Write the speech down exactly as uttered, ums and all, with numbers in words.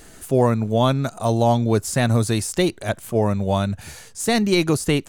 four and one, along with San Jose State at four and one. San Diego State